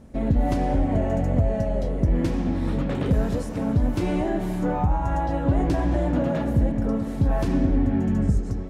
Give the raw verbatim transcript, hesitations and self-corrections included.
You're just gonna be a fraud with nothing but fickle friends.